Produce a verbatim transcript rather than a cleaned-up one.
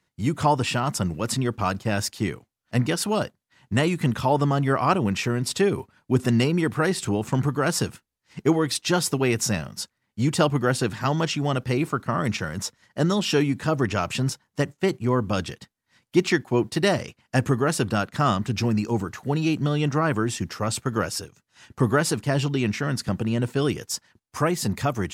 You call the shots on what's in your podcast queue. And guess what? Now you can call them on your auto insurance too with the Name Your Price tool from Progressive. It works just the way it sounds. You tell Progressive how much you want to pay for car insurance, and they'll show you coverage options that fit your budget. Get your quote today at Progressive dot com to join the over twenty-eight million drivers who trust Progressive. Progressive Casualty Insurance Company and Affiliates. Price and coverage